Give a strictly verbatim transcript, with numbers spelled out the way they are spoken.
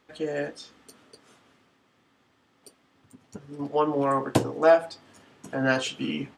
bracket, one more over to the left, and that should be